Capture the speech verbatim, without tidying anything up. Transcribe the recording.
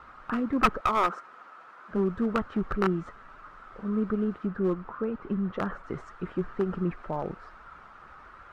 I do but ask, though do what you please. Only believe you do a great injustice if you think me false.